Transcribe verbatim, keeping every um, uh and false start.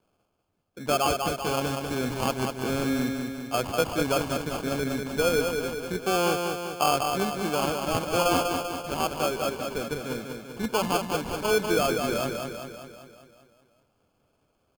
that I took on into and had especially that people uh, seem to want to have to, people have to encourage the idea